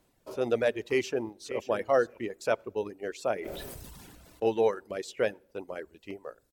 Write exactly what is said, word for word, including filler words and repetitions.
and the meditation of my heart be acceptable in your sight, O Lord, my strength and my Redeemer.